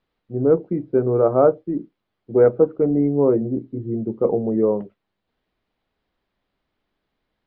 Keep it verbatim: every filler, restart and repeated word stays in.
Nyuma yo kwisenura hasi, ngo yafashwe n'inkongi ihinduka umuyonga.